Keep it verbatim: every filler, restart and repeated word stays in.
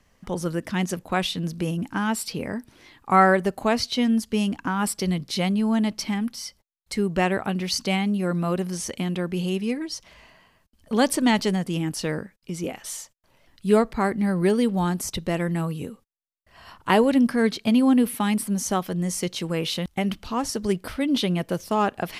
Examples of the kinds of questions being asked here are the questions being asked in a genuine attempt to better understand your motives and or behaviors. Let's imagine that the answer is yes. Your partner really wants to better know you. I would encourage anyone who finds themselves in this situation and possibly cringing at the thought of